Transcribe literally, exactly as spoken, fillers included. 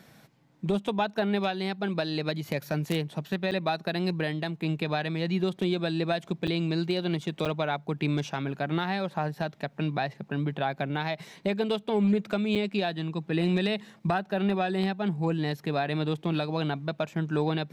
दोस्तों बात करने वाले हैं अपन बल्लेबाजी सेक्शन से। सबसे पहले बात करेंगे ब्रेंडन किंग के बारे में। यदि दोस्तों ये बल्लेबाज को प्लेइंग मिलती है तो निश्चित तौर पर आपको टीम में शामिल करना है और साथ ही साथ कैप्टन वाइस कैप्टन भी ट्राई करना है, लेकिन दोस्तों उम्मीद कमी है कि आज इनको प्लेइंग मिले। बात करने वाले हैं अपन होलनेस के बारे में। दोस्तों लगभग नब्बे परसेंट लोगों ने